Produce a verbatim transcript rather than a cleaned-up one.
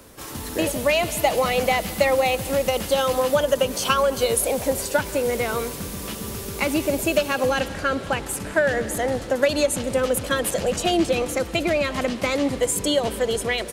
These ramps that wind up their way through the dome were one of the big challenges in constructing the dome. As you can see, they have a lot of complex curves, and the radius of the dome is constantly changing, so figuring out how to bend the steel for these ramps